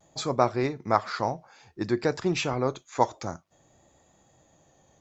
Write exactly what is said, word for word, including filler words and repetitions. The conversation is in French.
François Barré, marchand, et de Catherine Charlotte Fortin.